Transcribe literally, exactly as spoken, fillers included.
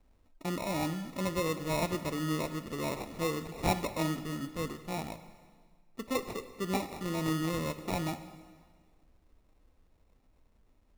I'm on in a village where everybody knew everybody well that code had the end in thirty-five. The courtship did not seem any nearer climax.